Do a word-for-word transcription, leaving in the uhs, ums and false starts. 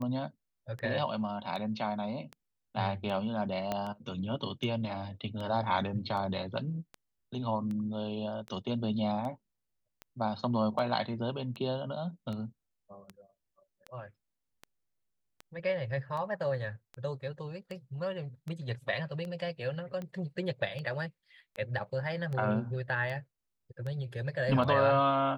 luôn nhá. Cái lễ Ok. hội mà thả đèn trời này ấy Ừ. là kiểu như là để tưởng nhớ tổ tiên nè, thì người ta thả đèn trời để dẫn linh hồn người ờ, tổ tiên về nhà ấy, và xong rồi quay lại thế giới bên kia nữa nữa. Ừ. Ờ, rồi. Đúng rồi. Mấy cái này hơi khó với tôi nha, tôi kiểu tôi biết tiếng mới biết chữ Nhật Bản là tôi biết mấy cái kiểu nó có tiếng, tiếng Nhật Bản trọng ấy, kiểu đọc tôi thấy nó vui, Ờ. vui tai á. Tôi mới như kiểu mấy cái lễ nhưng mà hội tôi đó. ờ,